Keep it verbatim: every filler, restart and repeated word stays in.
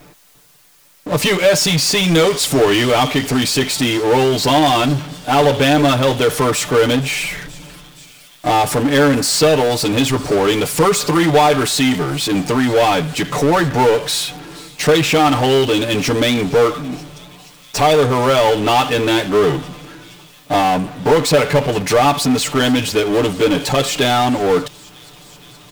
A few S E C notes for you. Outkick three sixty rolls on. Alabama held their first scrimmage. Uh, from Aaron Suttles and his reporting, the first three wide receivers in three wide, Ja'Cory Brooks, Trayshawn Holden, and Jermaine Burton. Tyler Harrell not in that group. Um, Brooks had a couple of drops in the scrimmage that would have been a touchdown or